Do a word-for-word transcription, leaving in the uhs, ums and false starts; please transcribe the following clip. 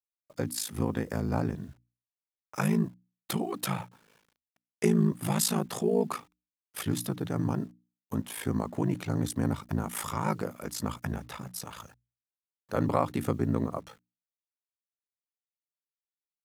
als würde er lallen. »Ein Toter im Wassertrog«, flüsterte der Mann, und für Marconi klang es mehr nach einer Frage als nach einer Tatsache. Dann brach die Verbindung ab.